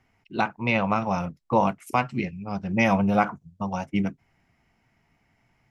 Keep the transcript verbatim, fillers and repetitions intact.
รักแมวมากกว่ากอดฟาดเหวี่ยงก็แต่แมวมันจะรักผมมากกว่าที่แบบ